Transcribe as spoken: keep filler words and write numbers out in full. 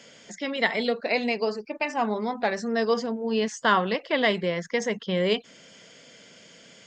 Es que mira, el, lo que- el negocio que pensamos montar es un negocio muy estable, que la idea es que se quede